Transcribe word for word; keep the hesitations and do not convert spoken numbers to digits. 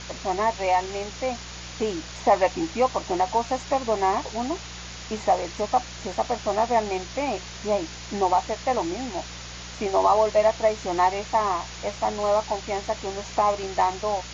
La persona realmente sí se arrepintió, porque una cosa es perdonar uno y saber si esa, si esa persona realmente hey, no va a hacerte lo mismo, si no va a volver a traicionar esa, esa nueva confianza que uno está brindando